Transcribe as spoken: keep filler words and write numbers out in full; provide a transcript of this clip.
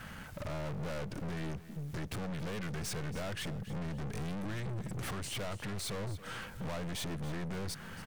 uh, that they they told me later, they said it actually made them angry, the first chapter or so. Why did she even read this?